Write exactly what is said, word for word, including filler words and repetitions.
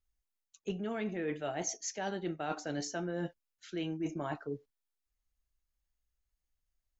Ignoring her advice, Scarlett embarks on a summer fling with Michael.